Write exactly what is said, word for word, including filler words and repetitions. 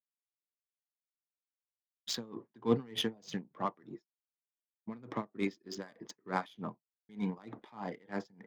So the golden ratio has certain properties. One of the properties is that it's irrational, meaning like pi, it has an